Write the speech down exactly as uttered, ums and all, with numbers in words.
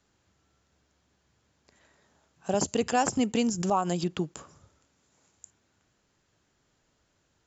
распрекрасный принц два на ютуб